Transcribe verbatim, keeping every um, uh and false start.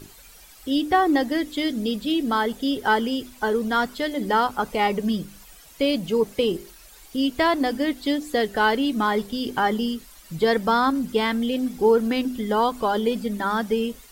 ईटानगर च निजी मालकी आह्‌ली अरुणाचल ला अकैडमी ते जोटे, ईटानगर च सरकारी मालकी आह्‌ली Jarbom Gamlin government law college नांऽ दे